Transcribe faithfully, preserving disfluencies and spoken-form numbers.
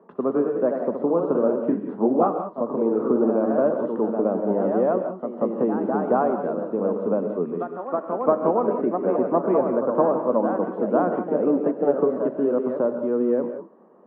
De har brutit räkstoppsår, så det var en Q två som kom in den sjunde november och slog förväntningarna rejält. Samt höjde sin guidance, det var också väldigt bullish. Kvartalets siffror, tittar man på enskilda kvartalet var de också där tycker jag. Intäkterna sjunker fyra procent year over year.